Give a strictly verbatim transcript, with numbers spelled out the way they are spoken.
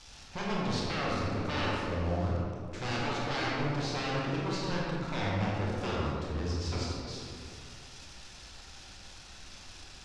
Having disposed of the guard for a moment, Travis Wagner decided it was time to call Michael Thurman to his assistance.